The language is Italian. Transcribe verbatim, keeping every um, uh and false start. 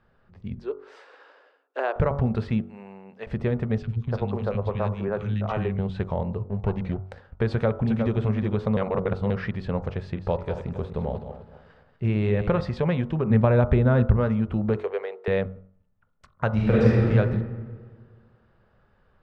utilizzo. Eh, però appunto sì, mh, effettivamente penso che stiamo cominciando a portare la possibilità di leggere un secondo, un po' di più. Penso che alcuni video che sono usciti quest'anno non sarebbero usciti se non facessi il podcast in questo modo. E, però sì, secondo me YouTube ne vale la pena. Il problema di YouTube è che ovviamente, a differenza di altri